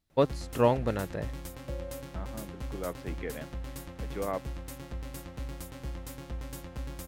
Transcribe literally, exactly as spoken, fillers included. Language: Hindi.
बहुत स्ट्रॉन्ग बनाता है। हाँ हाँ बिल्कुल आप सही कह रहे हैं। जो आप